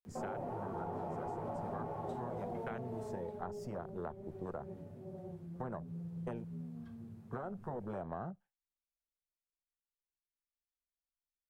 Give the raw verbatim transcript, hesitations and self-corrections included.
orientándose hacia la cultura. Bueno, el gran problema